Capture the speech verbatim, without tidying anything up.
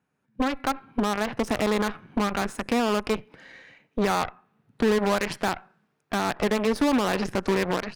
Moikka, mä oon Lehtosen Elina, mä oon kanssa geologi ja tulivuorista, ää, etenkin suomalaisista tulivuorista